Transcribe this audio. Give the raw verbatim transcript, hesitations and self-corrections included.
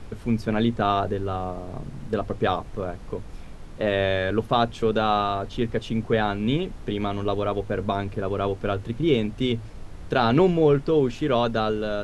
funzionalità della, della propria app, ecco. Eh, lo faccio da circa cinque anni, prima non lavoravo per banche, lavoravo per altri clienti. Tra non molto uscirò dal